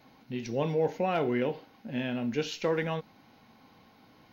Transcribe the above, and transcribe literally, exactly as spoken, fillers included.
Needs one more flywheel, and I'm just starting on